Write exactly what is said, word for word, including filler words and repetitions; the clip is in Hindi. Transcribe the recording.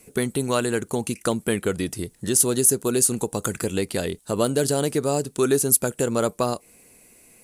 पेंटिंग वाले लड़कों की कंप्लेंट कर दी थी, जिस वजह से पुलिस उनको पकड़ कर लेके आई। अब अंदर जाने के बाद पुलिस इंस्पेक्टर मरप्पा